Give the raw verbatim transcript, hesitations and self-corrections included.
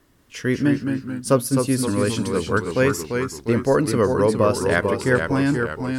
Treatment, Treatment substance, substance use in relation to the workplace, workplace the importance of a robust aftercare plan,